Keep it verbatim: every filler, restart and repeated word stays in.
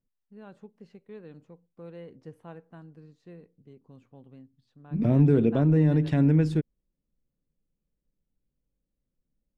Ya çok teşekkür ederim. Çok böyle cesaretlendirici bir konuşma oldu benim için. Belki Ben de öyle. Ben gerçekten de yani denerim. kendime